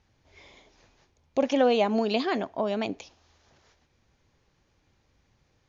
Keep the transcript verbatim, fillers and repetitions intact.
porque lo veía muy lejano, obviamente.